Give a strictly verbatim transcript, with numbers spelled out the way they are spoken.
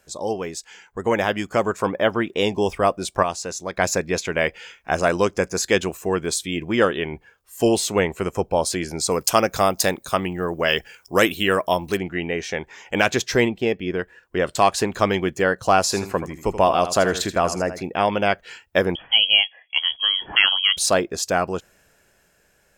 As always, we're going to have you covered from every angle throughout this process. Like I said yesterday, as I looked at the schedule for this feed, we are in full swing for the football season. So a ton of content coming your way right here on Bleeding Green Nation. And not just training camp either. We have talks incoming with Derek Klassen from, from the Football, Football Outsiders, Outsiders twenty nineteen Almanac. Evan site established.